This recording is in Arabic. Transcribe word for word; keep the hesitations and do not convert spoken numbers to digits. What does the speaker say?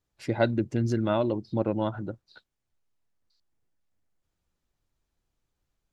في حد بتنزل معاه ولا بتمرن واحدة؟